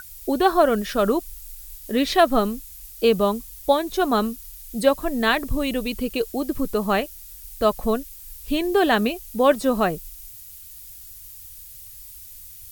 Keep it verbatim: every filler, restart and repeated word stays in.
উদাহরণস্বরূপ, ঋষভম এবং পঞ্চমম যখন নাটভৈরবী থেকে উদ্ভূত হয়, তখন হিন্দোলামে বর্জ্য হয়।